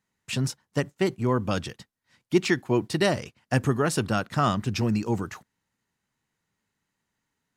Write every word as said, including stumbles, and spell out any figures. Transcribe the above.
options that fit your budget. Get your quote today at Progressive dot com to join the over